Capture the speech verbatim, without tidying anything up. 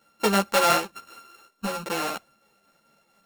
ってなったら、なんか、